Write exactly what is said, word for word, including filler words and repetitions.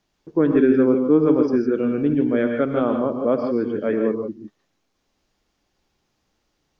cyo kongereza abatoza amasezerano ni nyuma ya Kanama basoje ayo bafite.